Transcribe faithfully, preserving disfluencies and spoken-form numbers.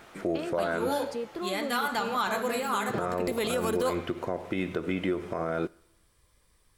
ஏன் தான் அந்த அம்மா அரைகுறையா ஆட போட்டுக்கிட்டு வெளியே வருதோ. To copy the video file.